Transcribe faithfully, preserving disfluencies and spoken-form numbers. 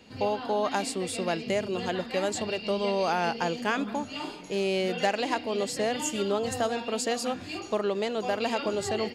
Poco a sus subalternos, a los que van sobre todo a, al campo, eh, darles a conocer, si no han estado en proceso, por lo menos darles a conocer un